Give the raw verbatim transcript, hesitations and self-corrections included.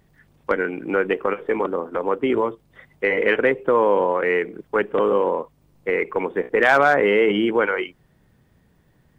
bueno, no desconocemos los, los motivos. Eh, el resto eh, fue todo eh, como se esperaba, eh, y bueno, y